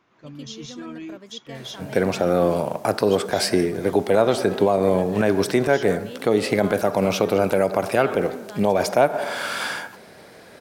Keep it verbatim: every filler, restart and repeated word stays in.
Tenemos a, a todos casi recuperados, exceptuado una Igustinza que, que hoy sí que ha empezado con nosotros a entrenar parcial, pero no va a estar.